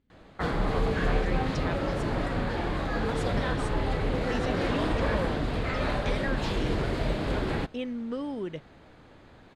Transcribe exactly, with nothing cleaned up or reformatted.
Hydrating tablets, muscle mass plays a huge role in energy, in mood,